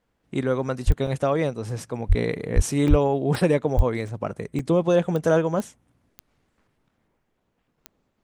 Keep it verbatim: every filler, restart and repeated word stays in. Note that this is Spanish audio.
y luego me han dicho que han estado bien, entonces como que eh, sí lo usaría como hobby en esa parte. ¿Y tú me podrías comentar algo más?